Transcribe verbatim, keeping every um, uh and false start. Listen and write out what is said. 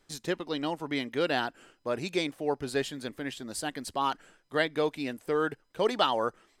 he's typically known for being good at, but he gained four positions and finished in the second spot. Greg Goki in third. Cody Bauer